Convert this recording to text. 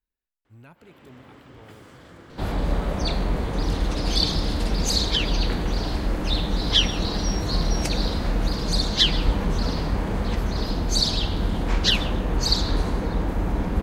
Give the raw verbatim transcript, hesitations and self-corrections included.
Napriek tomu, aký bol...